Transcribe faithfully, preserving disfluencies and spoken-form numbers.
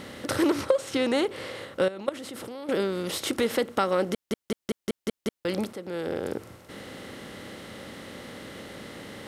Très mentionné. Euh, moi, je suis vraiment euh, stupéfaite par un dé, dé, dé, dé, dé, limite à me